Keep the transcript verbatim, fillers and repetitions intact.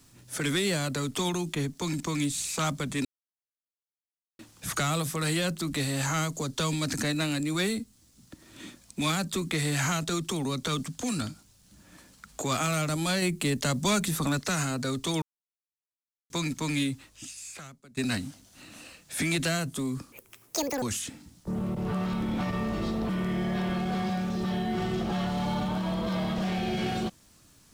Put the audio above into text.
Verweja dat toru ke pongi pongi sapatin. Fkala foraya tu ke he ha kwa tau matakainanga niwe. Mua tu ke he ha tau toru a tau tupuna. Kwa ala mai ke taboa ki whakanataha tau toru pongi pongi sapatinai. Fingita tu Osi.